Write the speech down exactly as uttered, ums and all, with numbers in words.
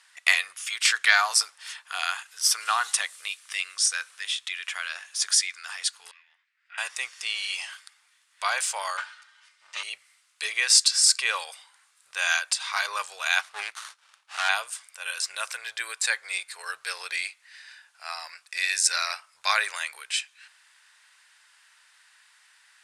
and future gals, and uh, some non-technique things that they should do to try to succeed in the high school? I think the, by far, the biggest skill that high-level athletes have that has nothing to do with technique or ability um, is uh, body language.